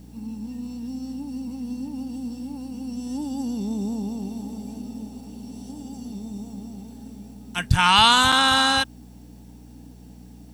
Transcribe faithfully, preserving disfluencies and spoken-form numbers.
अठारह